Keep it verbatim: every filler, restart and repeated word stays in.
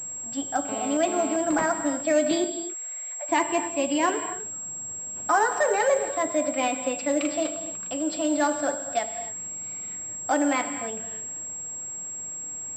G. Okay, anyways, we're doing the battle for the zero G. Attack at stadium. Also, Nemesis has an advantage because it can change. It can change also its step automatically.